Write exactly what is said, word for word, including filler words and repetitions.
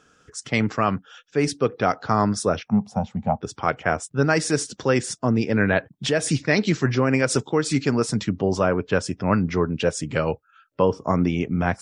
came from facebook.com slash group slash we got this podcast, the nicest place on the internet. Jesse, thank you for joining us. Of course, you can listen to Bullseye with Jesse Thorne and Jordan Jesse Go, both on the Max